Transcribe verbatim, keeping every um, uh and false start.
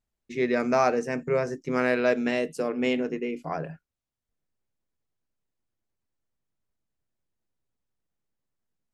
di andare sempre una settimanella e mezzo almeno ti devi fare.